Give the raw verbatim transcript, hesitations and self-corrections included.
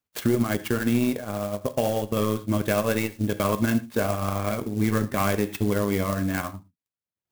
through my journey of all those modalities and development, uh, we were guided to where we are now.